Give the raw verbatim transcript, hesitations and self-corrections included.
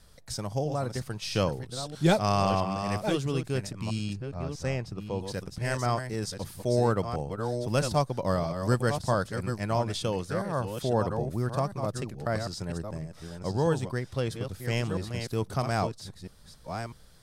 and a whole lot of different shows. Yep. Um, and it feels really good to be uh, saying to the folks that the Paramount is affordable. So let's talk about or, uh, River Park and, and all the shows. They are affordable. We were talking about ticket prices and everything. Aurora is a great place where the families can still come out.